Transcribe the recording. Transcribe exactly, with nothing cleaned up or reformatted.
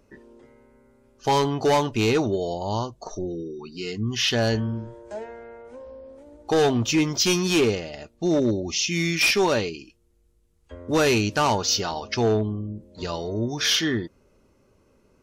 风光别我苦吟深，共君今夜不须睡，未到小钟犹是。